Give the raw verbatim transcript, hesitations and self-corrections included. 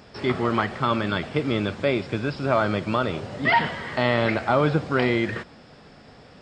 skateboard might come and like hit me in the face because this is how I make money. And I was afraid